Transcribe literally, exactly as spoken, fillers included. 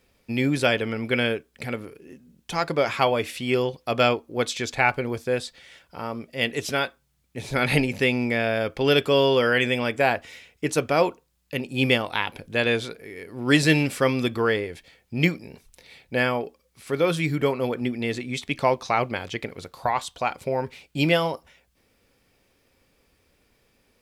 news item. I'm going to kind of talk about how I feel about what's just happened with this. Um, and it's not it's not anything uh, political or anything like that. It's about an email app that has risen from the grave, Newton. Now, for those of you who don't know what Newton is, it used to be called Cloud Magic, and it was a cross-platform email